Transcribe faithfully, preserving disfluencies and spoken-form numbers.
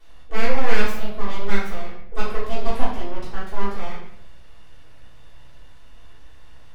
None the less important matter that could give the cooking much hot water.